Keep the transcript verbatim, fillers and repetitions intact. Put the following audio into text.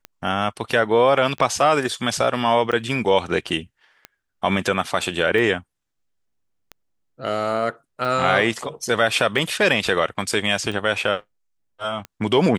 Ah, porque agora, ano passado, eles começaram uma obra de engorda aqui, aumentando a faixa de areia. Ah, ah, Aí co- você vai achar bem diferente agora. Quando você vier, você já vai achar. Ah, mudou muito.